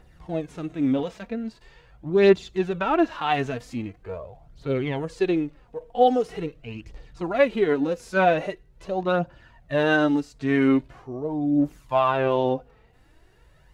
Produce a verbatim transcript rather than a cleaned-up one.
point something milliseconds, which is about as high as I've seen it go. So, you know, we're sitting, we're almost hitting eight. So right here, let's uh, hit tilde and let's do profile